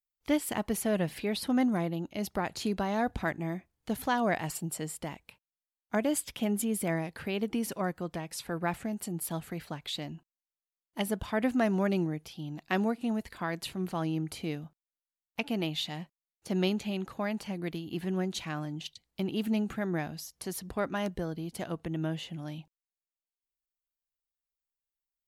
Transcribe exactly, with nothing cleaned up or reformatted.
This episode of Fierce Woman Writing is brought to you by our partner, the Flower Essences deck. Artist Kinsey Zara created these oracle decks for reference and self-reflection. As a part of my morning routine, I'm working with cards from Volume two. Echinacea, to maintain core integrity even when challenged, and Evening Primrose, to support my ability to open emotionally.